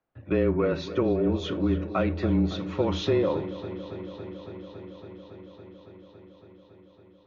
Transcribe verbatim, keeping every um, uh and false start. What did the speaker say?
There were stalls with items for sale.